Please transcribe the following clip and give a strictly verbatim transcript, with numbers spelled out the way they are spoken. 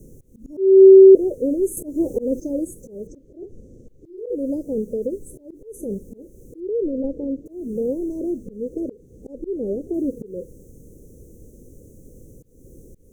ଉଣେଇଶଶହ ଅଣଚାଳିଶ ଚଳଚ୍ଚିତ୍ର ତିରୁ ନୀଳକାନ୍ତରେ ସାଇବା ଶଙ୍ଖା ତିରୁ ନୀଳକାନ୍ତ ନୟନାର ଭୂମିକାରେ ଅଭିନୟ କରିଥିଲେ।